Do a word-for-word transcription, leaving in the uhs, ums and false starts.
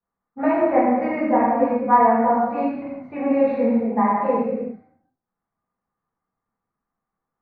Mine can still ejaculate via prostate stimulation in that case.